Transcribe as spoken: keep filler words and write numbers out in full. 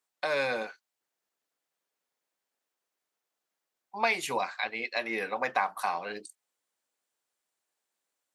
เออ ไม่ชัวร์ อันนี้ อันนี้เดี๋ยวต้องไปตามข่าวเลย